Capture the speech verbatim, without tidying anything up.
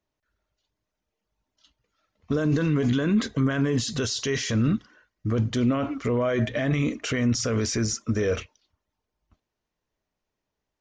London Midland manage the station but do not provide any train services there.